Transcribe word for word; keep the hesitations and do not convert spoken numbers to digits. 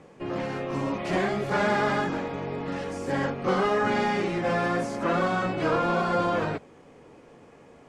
Who can fathom, separate us from your